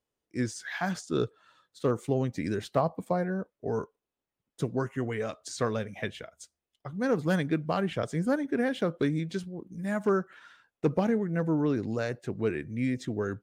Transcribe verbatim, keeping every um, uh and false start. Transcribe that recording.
is has to start flowing to either stop a fighter or to work your way up to start landing headshots. Akhmedov's landing good body shots. He's landing good headshots, but he just never, the body work never really led to what it needed to, where